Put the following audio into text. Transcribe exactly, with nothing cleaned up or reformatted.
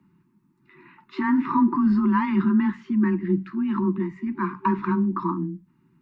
Gianfranco Zola est remercié malgré tout et remplacé par Avram Grant.